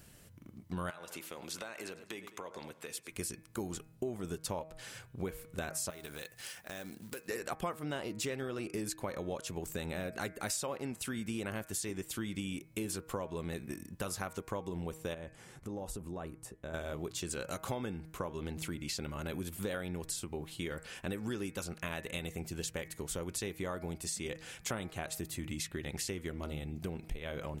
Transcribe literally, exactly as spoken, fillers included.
morality films. That is a big problem with this, because it goes over the top with that side of it. Um, but uh, apart from that, it generally is quite a watchable thing. Uh, I, I saw it in three D, and I have to say the three D is a problem. It, it does have the problem with uh, the loss of light, uh, which is a, a common problem in three D cinema, and it was very noticeable here, and it really doesn't add anything to the spectacle. So I would say if you are going to see it, try and catch the two D screening, save your money, and don't pay out on